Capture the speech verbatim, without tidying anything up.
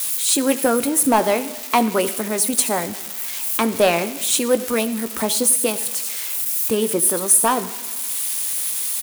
She would go to his mother and wait for his return, and there she would bring her precious gift, David's little son.